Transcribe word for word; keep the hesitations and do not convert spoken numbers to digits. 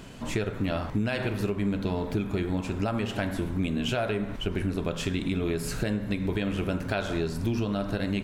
sierpnia. Najpierw zrobimy to tylko i wyłącznie dla mieszkańców gminy Żary, żebyśmy zobaczyli, ilu jest chętnych, bo wiem, że wędkarzy jest dużo na terenie